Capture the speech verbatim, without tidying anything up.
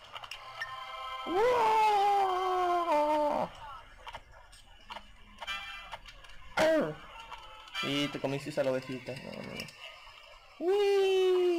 Y te comiste a la ovejita. No, no. Uy.